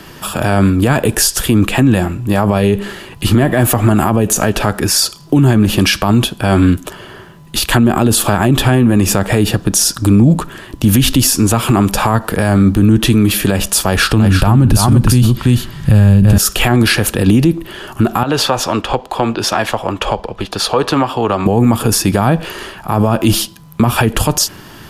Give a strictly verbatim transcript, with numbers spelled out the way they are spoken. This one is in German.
ähm, ja, extrem kennenlernen. Ja, weil ich merke einfach, mein Arbeitsalltag ist unheimlich entspannt. Ähm, ich kann mir alles frei einteilen, wenn ich sage, hey, ich habe jetzt genug. Die wichtigsten Sachen am Tag ähm, benötigen mich vielleicht zwei Stunden. Damit, ist damit wirklich, ist wirklich äh, das Kerngeschäft erledigt. Und alles, was on top kommt, ist einfach on top. Ob ich das heute mache oder morgen mache, ist egal. Aber ich mache halt trotzdem